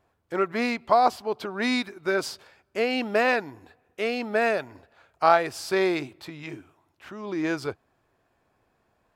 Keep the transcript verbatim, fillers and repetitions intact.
It would be possible to read this, amen, amen, I say to you. Truly is a